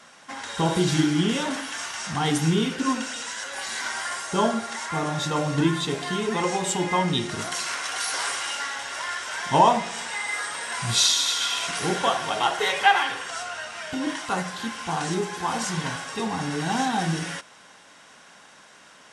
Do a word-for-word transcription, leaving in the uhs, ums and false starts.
top de linha, mais nitro. Então, para a gente dar um drift aqui, agora eu vou soltar o nitro. Ó. Opa, vai bater, caralho. Puta que pariu, quase bateu uma lâmina.